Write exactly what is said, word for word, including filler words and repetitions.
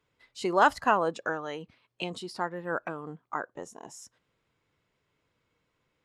She left college early, and she started her own art business.